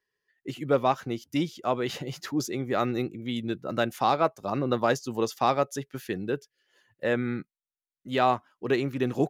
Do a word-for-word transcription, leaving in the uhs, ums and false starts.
ich überwache nicht dich, aber ich, ich tue es irgendwie an, irgendwie ne, an dein Fahrrad dran und dann weißt du, wo das Fahrrad sich befindet. Ähm, ja, oder irgendwie den Rucksack